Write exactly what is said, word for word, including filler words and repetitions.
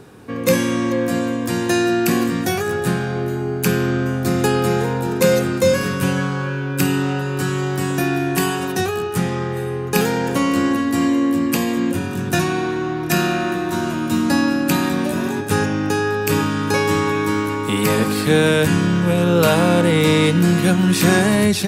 อยากเห็นเวลาได้ยินคำเฉย